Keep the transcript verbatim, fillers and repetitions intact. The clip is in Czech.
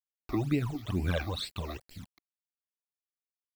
průběhu druhého století.